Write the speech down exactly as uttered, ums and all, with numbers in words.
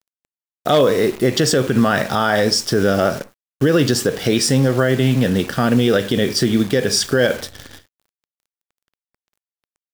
Oh, it, it just opened my eyes to the really just the pacing of writing and the economy. Like, you know, so you would get a script